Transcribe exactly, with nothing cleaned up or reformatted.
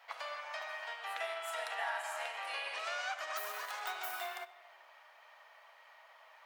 Flex City.